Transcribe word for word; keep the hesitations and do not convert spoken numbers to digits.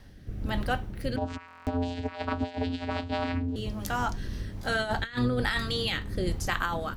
มันก็คือมันก็เอออ้างนู่นอ้างนี่อ่ะคือจะเอาอ่ะ